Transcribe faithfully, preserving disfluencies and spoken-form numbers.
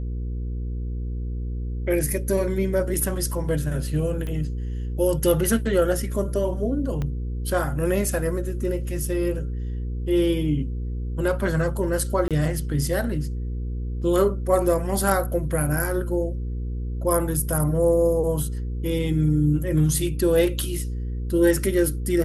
Pero es que tú a mí me has visto mis conversaciones, o tú has visto que yo hablo así con todo mundo. O sea, no necesariamente tiene que ser eh, una persona con unas cualidades especiales. Tú, cuando vamos a comprar algo, cuando estamos en, en un sitio X, tú ves que yo tiro